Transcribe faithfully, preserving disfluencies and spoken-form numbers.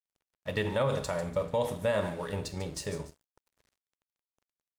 I didn't know at the time, but both of them were into me too.